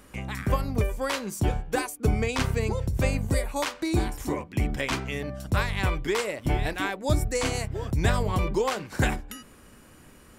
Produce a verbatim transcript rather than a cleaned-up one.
Fun with friends, that's the main thing. Favorite hobby? Probably painting. I am Bear, and I was there, now I'm gone.